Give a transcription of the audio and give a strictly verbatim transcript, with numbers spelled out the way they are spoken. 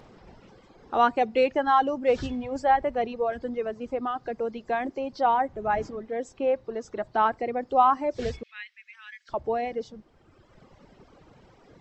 अवांखे update कंदा हलूं। Breaking news आहे त ग़रीब औरतुनि जे वज़ीफ़े मां कटौती करण ते चार डिवाइस होल्डर्स खे पुलिस गिरफ़्तार करे वरितो आहे। पुलिस मोबाइल में विहारण खां पोइ रिश्वत